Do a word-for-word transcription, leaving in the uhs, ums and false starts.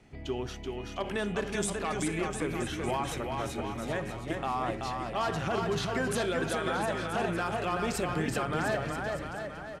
जोश जोश अपने अंदर की उस काबिलियत पे विश्वास रखना जरूरी है कि आज आज हर मुश्किल से लड़ जाना है, हर नाकामी से भिड़ जाना है।